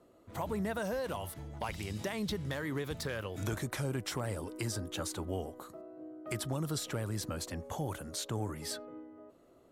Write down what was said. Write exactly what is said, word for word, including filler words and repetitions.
probably never heard of, like the endangered Merri River turtle. The Kokoda Trail isn't just a walk. It's one of Australia's most important stories.